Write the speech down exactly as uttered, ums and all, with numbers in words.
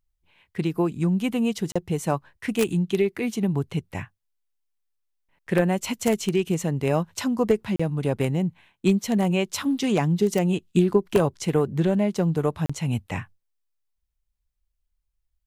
그리고 용기 등이 조잡해서 크게 인기를 끌지는 못했다. 그러나 차차 질이 개선되어 천구백팔 년 무렵에는 인천항의 청주 양조장이 일곱 개 업체로 늘어날 정도로 번창했다.